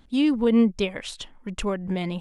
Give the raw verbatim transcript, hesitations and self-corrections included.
"You wouldn't darst," retorted Minnie.